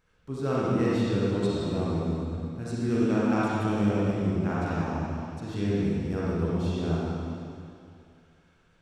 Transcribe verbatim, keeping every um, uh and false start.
不知道你练习了多少药物，但是六端大师兄要提醒大家，这些每一样的东西啊，